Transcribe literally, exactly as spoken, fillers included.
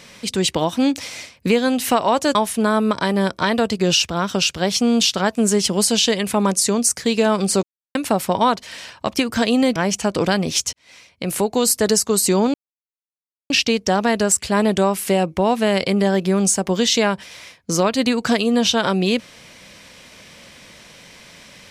durchbrochen. Während verortete Aufnahmen eine eindeutige Sprache sprechen, streiten sich russische Informationskrieger und sogar Kämpfer vor Ort, ob die Ukraine erreicht hat oder nicht. Im Fokus der Diskussion steht dabei das kleine Dorf Verbowe in der Region Saporischschja. Sollte die ukrainische Armee